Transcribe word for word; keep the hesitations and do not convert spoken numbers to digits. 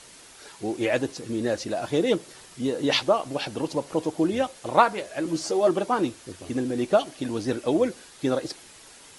واعاده التامينات الى اخره يحظى بواحد الرتبه بروتوكوليه الرابع على المستوى البريطاني. كاين الملكه، كاين الوزير الاول، كاين رئيس